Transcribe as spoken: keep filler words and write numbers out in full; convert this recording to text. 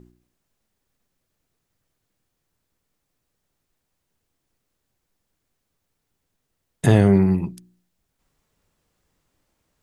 Em,